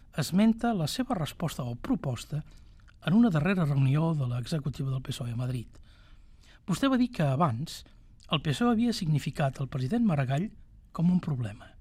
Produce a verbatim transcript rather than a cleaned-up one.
esmenta la seva resposta o proposta en una darrera reunió de l'executiva del P S O E a Madrid. Vostè va dir que abans el P S O E havia significat al president Maragall com un problema.